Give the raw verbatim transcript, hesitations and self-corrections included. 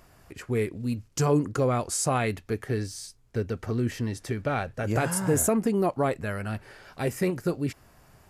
where we don't go outside because the, the pollution is too bad. That, yeah. that's, there's something not right there. And I, I think that we